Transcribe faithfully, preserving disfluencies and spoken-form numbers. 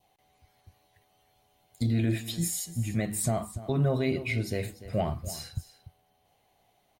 Il est le fils du médecin Honoré Joseph Pointe.